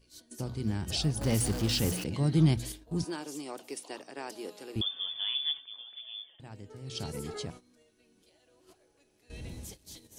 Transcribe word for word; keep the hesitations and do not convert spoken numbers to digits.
šezdeset šeste. godine uz Narodni orkestar radio televizije Radeta Šarevića.